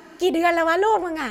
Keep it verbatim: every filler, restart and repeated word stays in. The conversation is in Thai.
กี่เดือนแล้ววะลูกมึงอ่ะ